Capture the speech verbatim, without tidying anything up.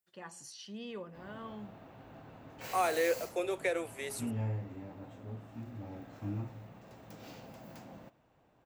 quer assistir ou não? Olha, quando eu quero ver se